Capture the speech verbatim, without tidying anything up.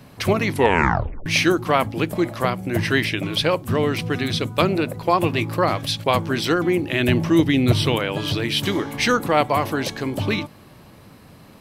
twenty-four. SureCrop Liquid Crop Nutrition has helped growers produce abundant quality crops while preserving and improving the soils they steward. SureCrop offers complete